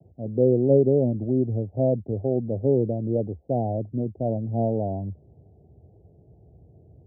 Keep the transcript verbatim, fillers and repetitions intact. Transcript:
a day later, and we'd have had to hold the herd on the other side, no telling how long.